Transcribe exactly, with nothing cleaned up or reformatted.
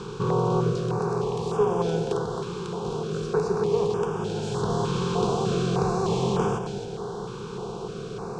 So that's basically it.